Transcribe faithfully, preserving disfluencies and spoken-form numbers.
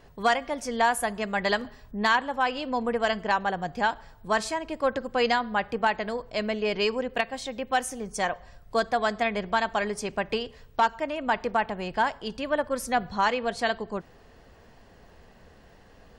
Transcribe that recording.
వరంగల్ జిల్లా సంగెం మండలం నార్లవాయి ముమ్మిడివరం గ్రామాల మధ్య వర్షానికి కొట్టుకుపోయిన మట్టిబాటను ఎమ్మెల్యే రేవూరి ప్రకాష్ రెడ్డి పరిశీలించారు. కొత్త వంతెన నిర్మాణ పనులు చేపట్టి పక్కనే మట్టిబాట వేయగా ఇటీవల కురిసిన భారీ వర్షాలకు